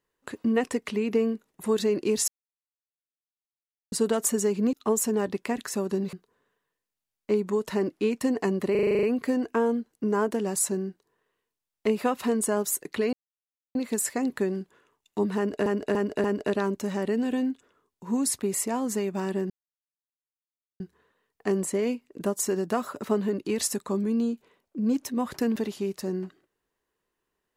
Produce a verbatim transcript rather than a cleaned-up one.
nette kleding voor zijn eerste, zodat ze zich niet als ze naar de kerk zouden gaan. Hij bood hen eten en drinken aan na de lessen. Hij gaf hen zelfs kleine geschenken om hen, en, en, en eraan te herinneren hoe speciaal zij waren. En zei dat ze de dag van hun eerste communie niet mochten vergeten.